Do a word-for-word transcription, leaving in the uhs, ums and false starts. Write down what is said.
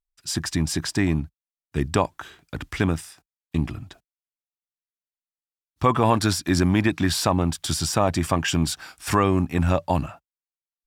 sixteen sixteen, they dock at Plymouth, England. Pocahontas is immediately summoned to society functions thrown in her honor.